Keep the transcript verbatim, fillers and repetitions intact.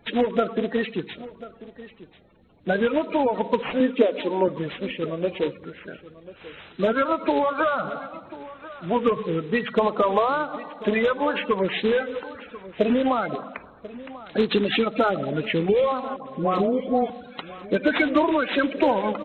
Можно перекреститься. Наверное, тоже подсуетятся многие священноначальники. Наверное, тоже будут бить колокола, требовать, чтобы все принимали эти начертания на чело, на руку. Это как дурной симптом.